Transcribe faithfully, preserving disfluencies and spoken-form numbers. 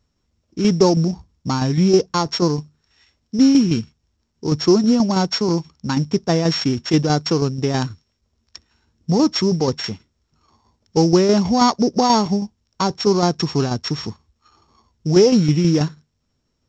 ịdọgbu ma rie atụrụ, n'ihi otu onye nwe atụrụ na nkịta ya si echedo atụrụ ndị ahụ. Ma otu ụbọchị, o wee hụ akpụkpọ ahụ atụrụ atụfuru atụfu, wee yiri ya,